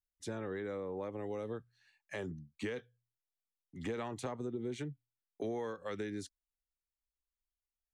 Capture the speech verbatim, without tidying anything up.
ten or eight out of eleven or whatever and get get on top of the division? Or are they just